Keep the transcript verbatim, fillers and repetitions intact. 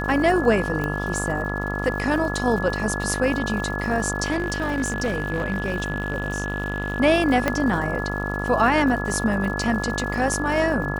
"I know, Waverley," he said, "that Colonel Talbot has persuaded you to curse ten times a day your engagement with us. Nay, never deny it, for I am at this moment tempted to curse my own,